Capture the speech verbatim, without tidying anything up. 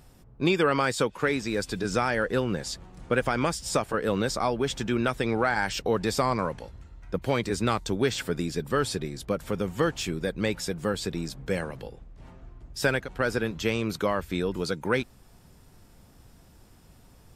Neither am I so crazy as to desire illness, but if I must suffer illness, I'll wish to do nothing rash or dishonorable. The point is not to wish for these adversities, but for the virtue that makes adversities bearable. Seneca President James Garfield was a great